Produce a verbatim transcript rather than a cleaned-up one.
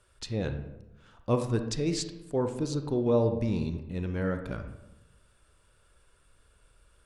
ten. Of the taste for physical well-being in America.